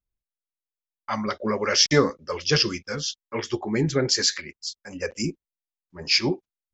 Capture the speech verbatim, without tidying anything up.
Amb la col·laboració dels jesuïtes, els documents van ser escrits en llatí, manxú.